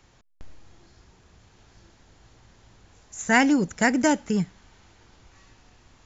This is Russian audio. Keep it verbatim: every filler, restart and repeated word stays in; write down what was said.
салют когда ты